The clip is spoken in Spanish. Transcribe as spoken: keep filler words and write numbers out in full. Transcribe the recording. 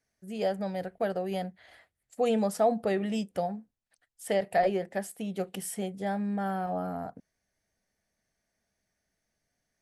días, no me recuerdo bien, fuimos a un pueblito cerca ahí del castillo que se llamaba,